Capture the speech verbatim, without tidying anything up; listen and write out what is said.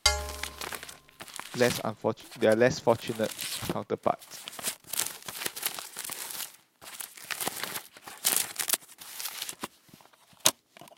less unfortunate, they are less fortunate counterparts.